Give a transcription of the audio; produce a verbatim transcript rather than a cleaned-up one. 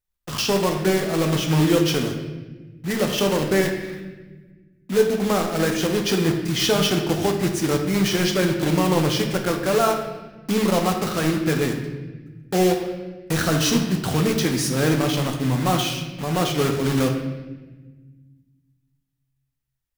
לחשוב הרבה על המשמעויות שלה. בלי לחשוב הרבה, לדוגמה, על האפשרות של נטישה של כוחות יצירתיים שיש להם תרומה ממשית לכלכלה, אם רמת החיים תרד. או החלשות ביטחונית של ישראל, מה שאנחנו ממש, ממש לא יכולים לה...